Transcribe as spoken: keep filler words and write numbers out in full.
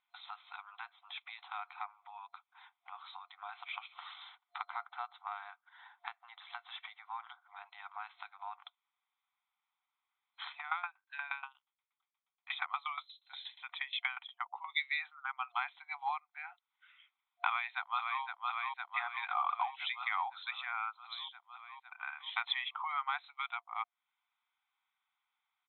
dass am letzten Spieltag Hamburg noch so die Meisterschaft verkackt hat, weil hätten die das letzte Spiel gewonnen, wären die ja Meister geworden. Ja, äh, ich sag mal so, das, das ist natürlich, wäre natürlich auch cool gewesen, wenn man Meister geworden wäre. Aber ich sag mal, ich sag mal, ich sag mal, ja, den Aufstieg ja auch sicher. Also, ich sag mal, ich sag mal, es ist natürlich cool, wenn man Meister wird, aber